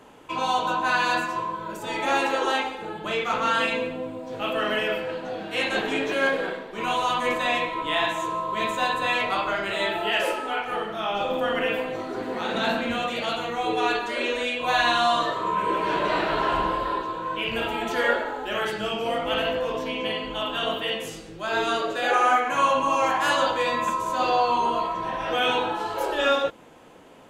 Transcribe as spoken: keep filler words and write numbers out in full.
Call the past, so you guys are like way behind. Affirmative. In the future, we no longer say yes, we instead say affirmative. Yes, affirm uh, affirmative. Unless we know the other robot really well. In the future, there is no more unethical treatment of elephants. Well, there are no more elephants, so... Well, still...